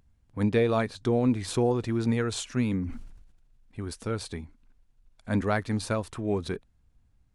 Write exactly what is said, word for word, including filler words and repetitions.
When daylight dawned, he saw that he was near a stream. He was thirsty, and dragged himself towards it.